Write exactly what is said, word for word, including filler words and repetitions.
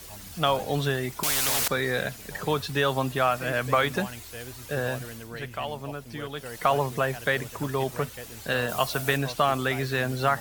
Nou, onze koeien lopen uh, het grootste deel van het jaar uh, buiten. Uh, ze kalven natuurlijk. Kalven blijven bij de koe lopen. Uh, als ze binnen staan liggen ze in de zak